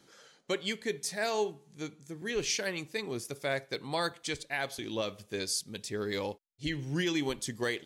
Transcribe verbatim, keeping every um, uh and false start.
But you could tell the, the real shining thing was the fact that Mark just absolutely loved this material. He really went to great